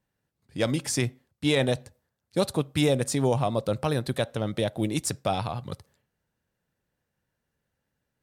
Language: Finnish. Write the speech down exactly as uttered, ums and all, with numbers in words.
Ja miksi pienet, jotkut pienet sivuhahmot on paljon tykättävämpiä kuin itse päähahmot.